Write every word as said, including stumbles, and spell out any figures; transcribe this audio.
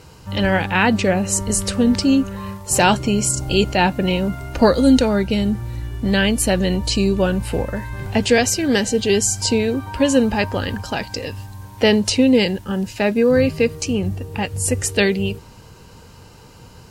And our address is twenty Southeast eighth Avenue, Portland, Oregon, nine seven two one four. Address your messages to Prison Pipeline Collective. Then tune in on February fifteenth at six thirty